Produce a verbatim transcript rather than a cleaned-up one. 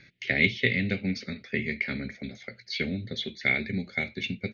Gleiche Änderungsanträge kamen von der Fraktion der Sozialdemokratischen Partei.